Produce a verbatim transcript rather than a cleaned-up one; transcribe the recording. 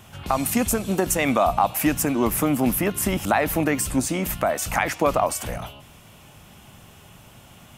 Am vierzehnten Dezember ab vierzehn Uhr fünfundvierzig live und exklusiv bei Sky Sport Austria.